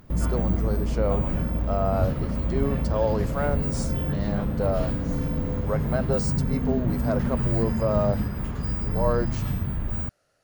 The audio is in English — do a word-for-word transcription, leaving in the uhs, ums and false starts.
Still enjoy the show. Uh, if you do, tell all your friends and uh, recommend us to people. We've had a couple of uh, large